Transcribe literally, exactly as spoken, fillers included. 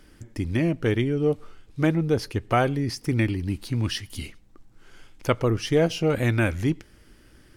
τη νέα περίοδο μένοντας και πάλι στην ελληνική μουσική. Θα παρουσιάσω ένα δίπ